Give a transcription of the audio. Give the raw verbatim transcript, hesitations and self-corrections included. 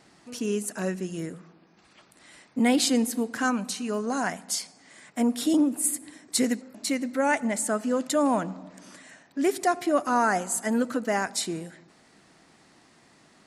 appears over you. Nations will come to your light, and kings to the, to the brightness of your dawn. Lift up your eyes and look about you.